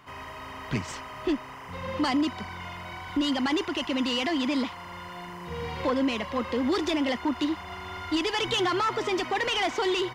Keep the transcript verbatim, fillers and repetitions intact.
Please. மன்னிப்பு? நீங்க மன்னிப்பு கேட்க வேண்டிய இடம் இது இல்ல. பொது மேடை போட்டு ஊர் ஜனங்களை கூட்டி இதுவரைக்கும் எங்க அம்மாவுக்கு செஞ்ச கொடுமைகளை சொல்லி